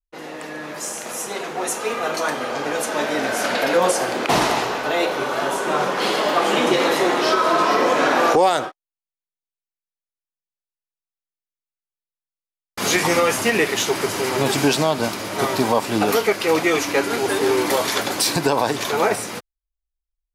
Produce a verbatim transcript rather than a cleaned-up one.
Все любой скейт нормальный, он берется по отдельности. Колеса, треки, доска. Пошлите, это все дешевле. Хуан! Жизненного стиля решил поснимать. Ну тебе же надо, как а. ты вафли ешь. А ну как я у девочки открыл свою вафлю. Давай. Давай.